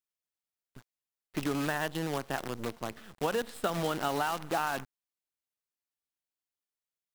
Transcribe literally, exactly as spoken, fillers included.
Could you imagine what that would look like? What if someone allowed God